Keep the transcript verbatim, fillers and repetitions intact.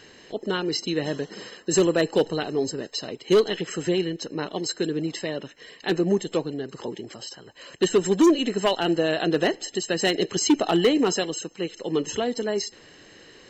opnames die we hebben, zullen wij koppelen aan onze website. Heel erg vervelend, maar anders kunnen we niet verder. En we moeten toch een uh, begroting vaststellen. Dus we voldoen in ieder geval aan de, aan de wet. Dus wij zijn in principe alleen maar zelfs verplicht om een besluitenlijst